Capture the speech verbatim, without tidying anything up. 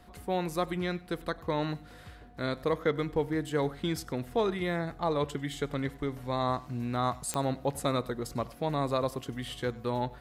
Fon zawinięty w taką e, trochę bym powiedział chińską folię, ale oczywiście to nie wpływa na samą ocenę tego smartfona. Zaraz oczywiście do